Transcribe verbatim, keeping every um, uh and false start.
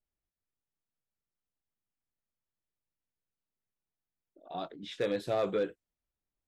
A- İşte mesela böyle